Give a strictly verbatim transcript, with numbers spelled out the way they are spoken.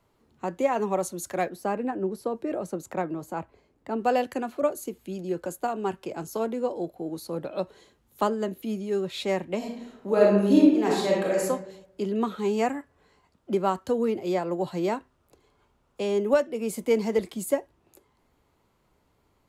haddii aadan hore subscribe u saarina nagu soo bir oo subscribe noo saar gambaleelkana furo si video kasta markii aan soo dhigo oo kuugu soo dhaco fadlan videoga share dheh waa muhiim inaad share garayso ilmahan yar dhibaato weyn ayaa lagu hayaa een waad dhageysateen hadalkiisa